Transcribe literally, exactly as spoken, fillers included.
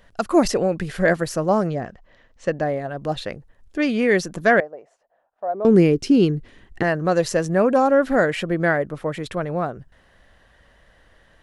"Of course it won't be for ever so long yet," said Diana, blushing. "Three years at the very least, for I'm only eighteen, and Mother says no daughter of hers shall be married before she's twenty-one."